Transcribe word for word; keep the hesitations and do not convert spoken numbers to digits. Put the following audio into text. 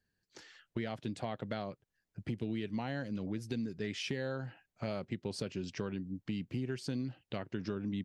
We often talk about the people we admire and the wisdom that they share. Uh, people such as Jordan B. Peterson, Doctor Jordan B.